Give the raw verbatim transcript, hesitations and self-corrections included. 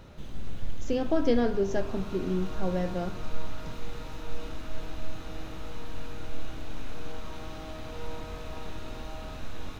Singapore did not lose out completely, however.